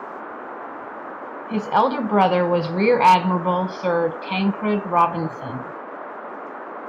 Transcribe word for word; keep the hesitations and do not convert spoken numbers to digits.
His elder brother was Rear Admiral Sir Tancred Robinson.